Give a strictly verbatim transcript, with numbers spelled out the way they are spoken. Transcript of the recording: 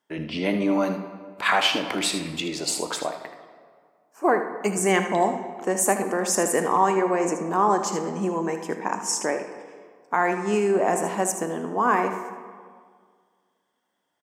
a genuine, passionate pursuit of Jesus looks like. For example, the second verse says, in all your ways acknowledge him and he will make your path straight. Are you, as a husband and wife,